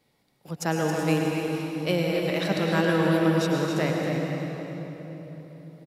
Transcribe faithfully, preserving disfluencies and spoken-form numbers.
רוצה להוביל, ואיך את עונה להורים על השאלות האלה?